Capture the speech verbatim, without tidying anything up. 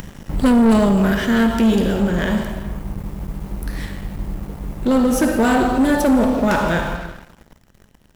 เราลองมาห้าปีแล้วนะเรารู้สึกว่าน่าจะหมดหวังอะ